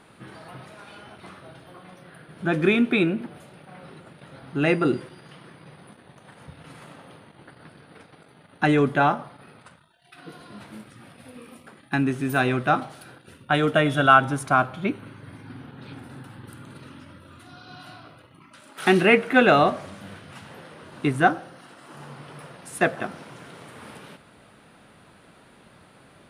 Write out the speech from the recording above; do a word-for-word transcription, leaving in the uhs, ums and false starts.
The green pin label iota, and this is aorta. Aorta is the largest artery. And red color is the septum.